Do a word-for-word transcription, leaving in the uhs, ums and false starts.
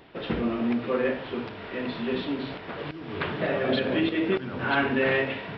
What's going on in Korea? So any suggestions? Uh, appreciate it. And uh,